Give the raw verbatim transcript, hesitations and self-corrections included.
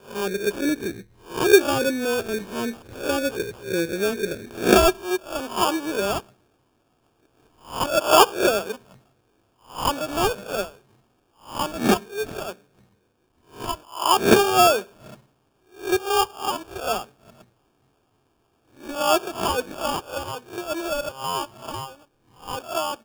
Opportunity. Providing more enhanced services to the residents. I'm here. I'm the doctors. I'm the nurses. I'm the technicians. I'm operators. No answer. No, I suppose after I've heard of our time, I thought